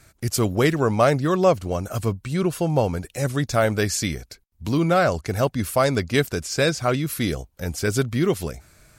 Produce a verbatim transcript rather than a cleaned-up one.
It's a way to remind your loved one of a beautiful moment every time they see it. Blue Nile can help you find the gift that says how you feel and says it beautifully.